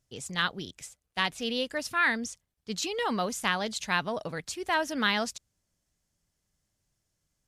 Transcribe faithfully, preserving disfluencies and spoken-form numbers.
days, not weeks. That's eighty Acres Farms. Did you know most salads travel over two thousand miles to